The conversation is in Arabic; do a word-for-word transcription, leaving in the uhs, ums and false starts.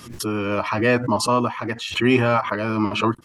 حاجات مصالح، حاجات تشتريها، حاجات مشاوير